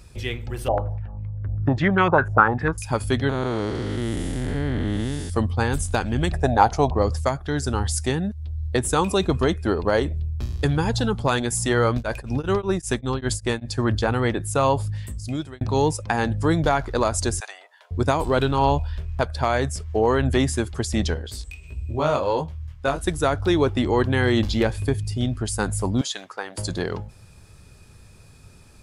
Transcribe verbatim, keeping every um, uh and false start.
results. Did you know that scientists have figured from plants that mimic the natural growth factors in our skin? It sounds like a breakthrough, right? Imagine applying a serum that could literally signal your skin to regenerate itself, smooth wrinkles, and bring back elasticity without retinol, peptides, or invasive procedures. Well, that's exactly what the ordinary G F fifteen percent solution claims to do.